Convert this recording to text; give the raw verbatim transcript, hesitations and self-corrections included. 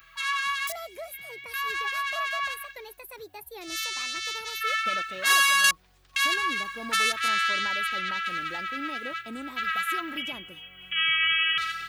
Me gusta el pasillo, pero ¿qué pasa con estas habitaciones? ¿Se van a quedar así? Pero claro que no. Solo mira cómo voy a transformar esta imagen en blanco y negro en una habitación brillante.